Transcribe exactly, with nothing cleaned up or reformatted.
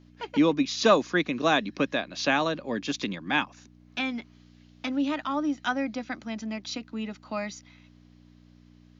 You will be so freaking glad you put that in a salad or just in your mouth. And and we had all these other different plants in there, chickweed, of course.